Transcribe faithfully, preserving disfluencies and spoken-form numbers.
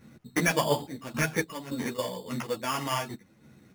bin aber auch in Kontakt gekommen über unsere damalige